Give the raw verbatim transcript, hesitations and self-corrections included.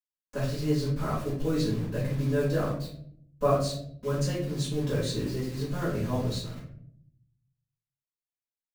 that it is a powerful poison, there can be no doubt, but when taken in small doses, it is apparently harmless now.